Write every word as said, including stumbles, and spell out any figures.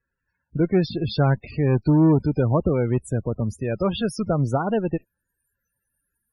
Dokiaľ však tu, tuto hotové veci potom ste, a to, že sú tam záde,